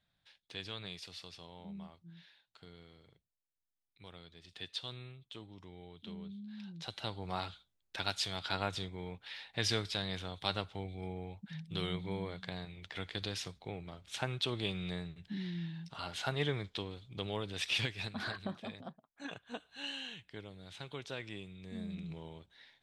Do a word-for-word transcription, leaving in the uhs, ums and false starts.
대전에 있었어서 음, 막 음, 그 뭐라 해야 되지? 대천 쪽으로도 음, 차 타고 막 다 같이 막 가가지고 해수욕장에서 바다 보고 놀고 음, 약간 그렇게도 했었고 막 산 쪽에 있는 음, 아, 산 이름이 또 너무 오래돼서 기억이 안 나는데 그러면 산골짜기에 있는 음, 뭐